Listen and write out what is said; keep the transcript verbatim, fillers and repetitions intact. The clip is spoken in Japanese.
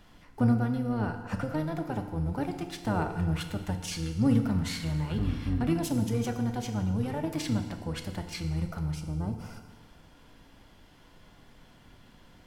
この場には迫害などからこう逃れてきたあの人たちもいるかもしれない、あるいはその脆弱な立場に追いやられてしまったこう人たちもいるかもしれない。